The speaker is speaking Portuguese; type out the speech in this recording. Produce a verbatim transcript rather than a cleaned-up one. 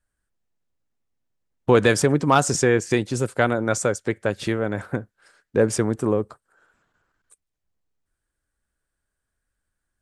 Pô, deve ser muito massa ser cientista ficar na- nessa expectativa, né? Deve ser muito louco.